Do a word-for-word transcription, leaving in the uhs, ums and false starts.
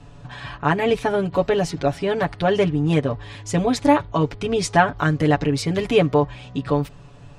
Ha analizado en COPE la situación actual del viñedo. Se muestra optimista ante la previsión del tiempo y confía